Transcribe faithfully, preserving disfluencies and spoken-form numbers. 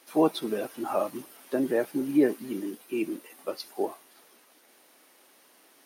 vorzuwerfen haben, dann werfen wir ihnen eben etwas vor.